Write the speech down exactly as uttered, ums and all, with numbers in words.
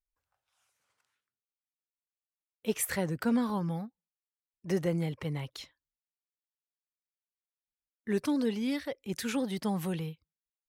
Extrait de Comme un roman de Daniel Pénac. Le temps de lire est toujours du temps volé.